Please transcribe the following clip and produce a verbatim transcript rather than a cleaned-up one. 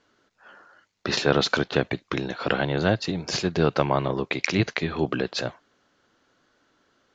Після розкриття підпільних організацій сліди отамана Луки Клітки губляться.